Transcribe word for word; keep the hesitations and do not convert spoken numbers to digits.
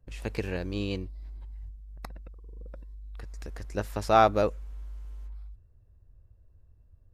مش فاكر مين. كانت كانت لفة صعبة.